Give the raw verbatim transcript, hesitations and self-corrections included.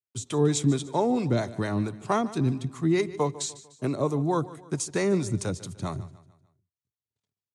stories from his own background that prompted him to create books and other work that stands the test of time.